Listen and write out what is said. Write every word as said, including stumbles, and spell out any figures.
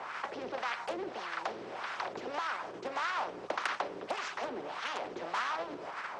People got inbound tomorrow, tomorrow. He's coming higher tomorrow.